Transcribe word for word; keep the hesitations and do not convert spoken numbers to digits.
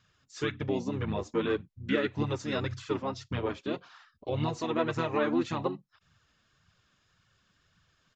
Sürekli bozduğum bir mouse. Böyle bir ay kullanırsın yanındaki tuşları falan çıkmaya başlıyor. Ondan sonra ben mesela Rival'ı çaldım.